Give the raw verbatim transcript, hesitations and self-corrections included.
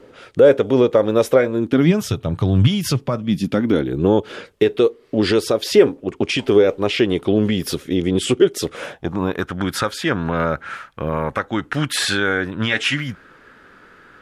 Да, это была там иностранная интервенция, там колумбийцев подбить и так далее, но это уже совсем, учитывая отношения колумбийцев и венесуэльцев, это, это будет совсем такой путь неочевидный.